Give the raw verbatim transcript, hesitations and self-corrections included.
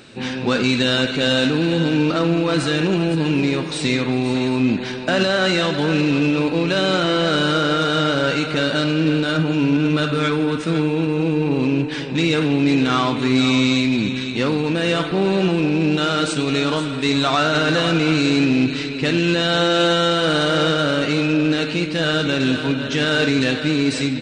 وإذا كالوهم أو وزنوهم يخسرون ألا يظن أولئك أنهم مبعوثون ليوم عظيم يوم يقوم الناس لرب العالمين كلا إن كتاب الفجار لفي سجين